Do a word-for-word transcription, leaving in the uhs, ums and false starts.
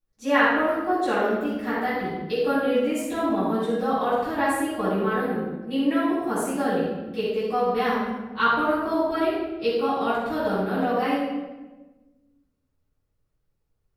ଯେ ଆପଣଙ୍କ ଚଳନ୍ତି ଖାତାଟି ଏକ ନିର୍ଦ୍ଦିଷ୍ଟ ମହଜୁଦ ଅର୍ଥରାଶି ପରିମାଣରୁ ନିମ୍ନକୁ ଖସିଗଲେ, କେତେକ ବ୍ୟାଙ୍କ ଆପଣଙ୍କ ଉପରେ ଏକ ଅର୍ଥଦଣ୍ଡ ଲଗାଇ